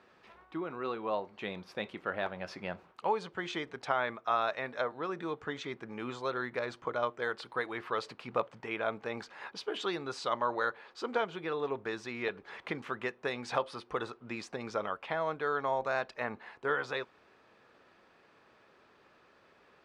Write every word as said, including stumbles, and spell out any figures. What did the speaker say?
Doing really well, James. Thank you for having us again. Always appreciate the time, uh, and I uh, really do appreciate the newsletter you guys put out there. It's a great way for us to keep up to date on things, especially in the summer where sometimes we get a little busy and can forget things. Helps us put these things on our calendar and all that, and there is a